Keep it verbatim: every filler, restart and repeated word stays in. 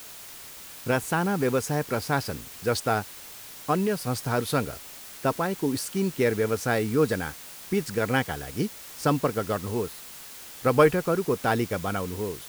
र साना व्यवसाय प्रशासन जस्ता अन्य संस्थाहरूसँग तपाईको स्किन केयर व्यवसाय योजना पिच गर्नका लागि सम्पर्क गर्नुहोस् र बैठकहरूको तालिका बनाउनुहोस्।